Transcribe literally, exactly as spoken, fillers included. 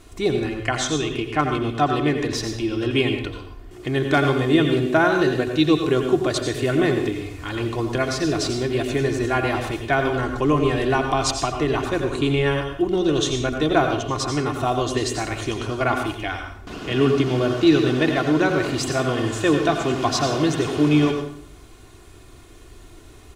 tienda en caso de que cambie notablemente el sentido del viento. En el plano medioambiental, el vertido preocupa especialmente, al encontrarse en las inmediaciones del área afectada una colonia de lapas Patella ferruginea, uno de los invertebrados más amenazados de esta región geográfica. El último vertido de envergadura registrado en Ceuta fue el pasado mes de junio,